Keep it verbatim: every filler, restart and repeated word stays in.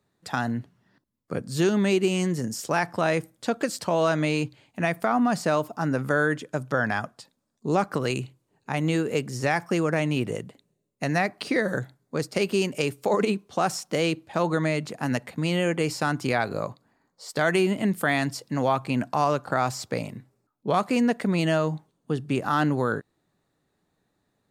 ton. But Zoom meetings and Slack life took its toll on me, and I found myself on the verge of burnout. Luckily, I knew exactly what I needed, and that cure was taking a forty-plus day pilgrimage on the Camino de Santiago, starting in France and walking all across Spain. Walking the Camino was beyond words.